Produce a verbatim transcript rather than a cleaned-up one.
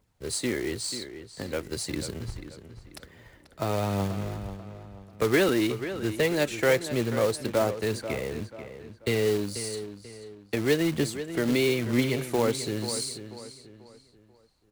the series, series and of the season. Of the season. Um, but really, but really, the thing that strikes that me the most about this about game, this game is, is it really just, it really for me, reinforces